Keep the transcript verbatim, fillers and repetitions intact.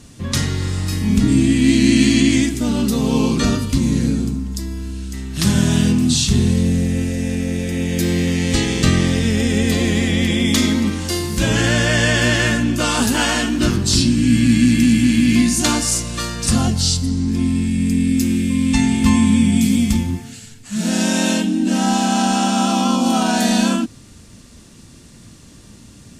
'Neath the load of guilt and shame, then the hand of Jesus touched me, and now I am